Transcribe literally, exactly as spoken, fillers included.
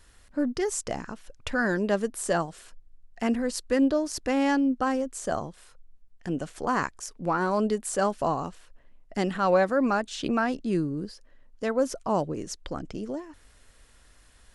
Her distaff turned of itself, and her spindle span by itself, and the flax wound itself off, and however much she might use, there was always plenty left.